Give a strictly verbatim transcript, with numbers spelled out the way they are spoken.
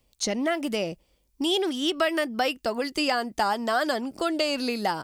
ಚೆನ್ನಾಗಿದೆ! ನೀನು ಈ ಬಣ್ಣದ್ ಬೈಕ್ ತಗೊಳ್ತೀಯ ಅಂತ ನಾನ್ ಅನ್ಕೊಂಡೇ ಇರ್ಲಿಲ್ಲ.